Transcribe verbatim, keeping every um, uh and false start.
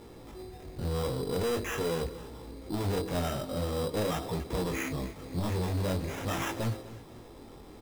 reč uzeta ovako i površno može izraziti svašta,